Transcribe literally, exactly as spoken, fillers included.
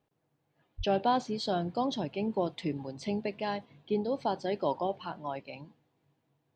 在巴士上剛才經過屯門青碧街，見到發仔哥哥拍外景